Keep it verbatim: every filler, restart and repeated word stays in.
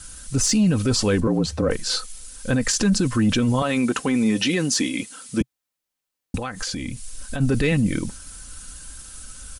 The scene of this labor was Thrace, an extensive region lying between the Aegean Sea, the Black Sea, and the Danube.